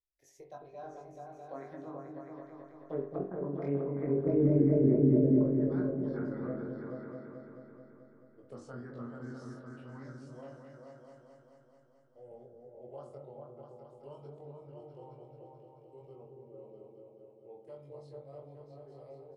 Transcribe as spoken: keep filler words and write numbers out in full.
que se sienta aplicada, por ejemplo, por ejemplo, por ejemplo, como que, como que, ¿Estás saliendo al mes ocho veces? ¿O, o basta con dónde pongo, dónde, dónde, dónde lo, o qué animación hago, qué hago?